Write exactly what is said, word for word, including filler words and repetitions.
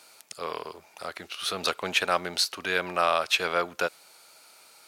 nějakým způsobem zakončená mým studiem na ČVUT.